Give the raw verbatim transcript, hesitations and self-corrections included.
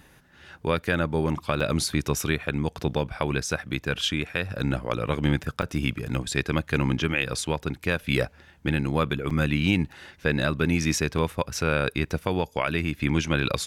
وكان بوين قال أمس في تصريح مقتضب حول سحب ترشيحه أنه على الرغم من ثقته بأنه سيتمكن من جمع أصوات كافية من النواب العماليين، فإن ألبانيزي سيتفوق عليه في مجمل الأصوات